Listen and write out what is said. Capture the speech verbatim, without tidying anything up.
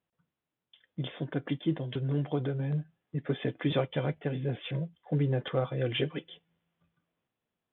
Ils sont appliqués dans de nombreux domaines et possèdent plusieurs caractérisations combinatoires et algébriques.